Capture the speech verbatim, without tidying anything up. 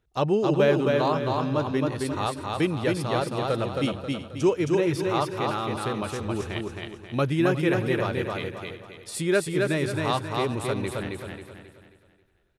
ابو عبید اللہ محمد بن اسحاق بن یسار متنبی جو ابن اسحاق کے نام سے مشہور ہیں مدینہ کے رہنے والے تھے۔ سیرت ابن اسحاق کے مصنف ہیں۔